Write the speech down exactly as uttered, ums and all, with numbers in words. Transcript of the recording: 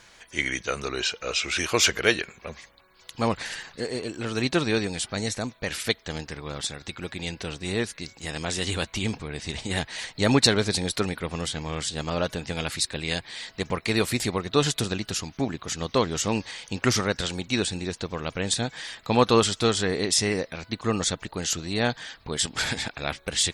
y gritándoles a sus hijos se creen, vamos. Vamos, eh, los delitos de odio en España están perfectamente regulados en el artículo quinientos diez, que y además ya lleva tiempo, es decir, ya, ya muchas veces en estos micrófonos hemos llamado la atención a la Fiscalía de por qué de oficio, porque todos estos delitos son públicos, notorios, son incluso retransmitidos en directo por la prensa, como todos estos, eh, ese artículo no se aplicó en su día, pues a las persecuciones